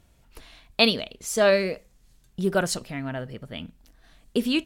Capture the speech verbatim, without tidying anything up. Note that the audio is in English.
Anyway, so you got to stop caring what other people think. If you